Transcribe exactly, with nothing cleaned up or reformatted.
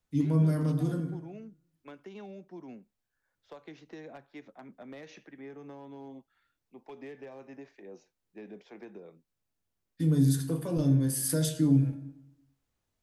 E uma Isso, armadura... Um por um, mantenha um por um. Só que a gente aqui a, a mexe primeiro no, no, no poder dela de defesa, de, de absorver dano. Sim, mas isso que eu tô falando. Mas você acha que o...